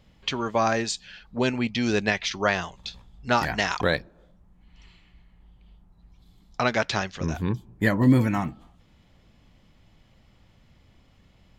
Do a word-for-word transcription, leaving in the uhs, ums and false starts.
to revise when we do the next round, not yeah, now. Right. I don't got time for that. Mm-hmm. Yeah, we're moving on.